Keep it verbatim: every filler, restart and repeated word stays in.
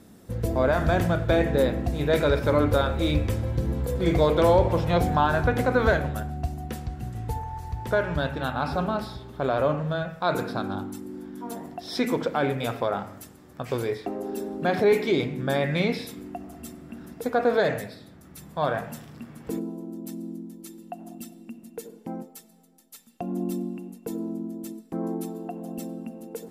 Ωραία, μένουμε πέντε ή δέκα δευτερόλεπτα ή λιγότερο, όπως νιώθουμε άνετα και κατεβαίνουμε. Παίρνουμε την ανάσα μας, χαλαρώνουμε, άντε ξανά. Σήκω άλλη μία φορά, να το δεις. Μέχρι εκεί μένεις και κατεβαίνεις. Ωραία.